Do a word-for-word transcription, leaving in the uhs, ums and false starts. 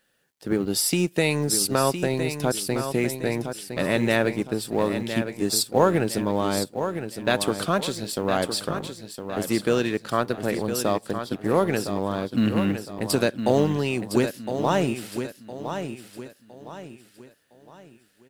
to be able to see things, smell things, touch things, taste things, and, and navigate this world and keep this organism alive. That's where consciousness arrives from, is the ability to contemplate oneself and keep your organism alive. Mm-hmm. And so that only with life, with life, with life,